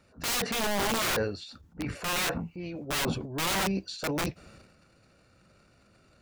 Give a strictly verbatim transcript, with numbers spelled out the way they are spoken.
thirteen years before he was really selected.